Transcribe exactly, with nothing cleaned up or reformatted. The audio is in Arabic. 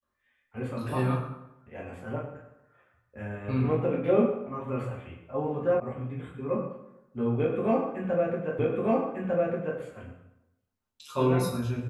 هنسال بعض، ايوه. يعني هسالك. آه طول ما انت بتجاوب انا هفضل اسال فيك، اول ما تعرف اروح مديك اختيارات. لو جاوبت غلط انت بقى تبدا، جاوبت غلط انت بقى تبدا تسالني. تمام. خلاص ماشي.